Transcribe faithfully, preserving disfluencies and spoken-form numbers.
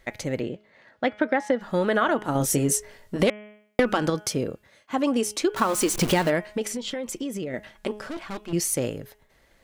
activity. Like Progressive home and auto policies, they're bundled too. Having these two policies together makes insurance easier and could help you save.